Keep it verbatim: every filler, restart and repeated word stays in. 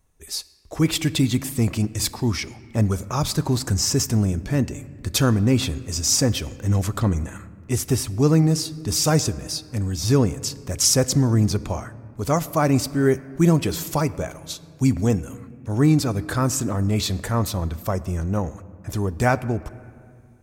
Quick strategic thinking is crucial, and with obstacles consistently impending, determination is essential in overcoming them. It's this willingness, decisiveness, and resilience that sets Marines apart. With our fighting spirit, we don't just fight battles, we win them. Marines are the constant our nation counts on to fight the unknown, and through adaptable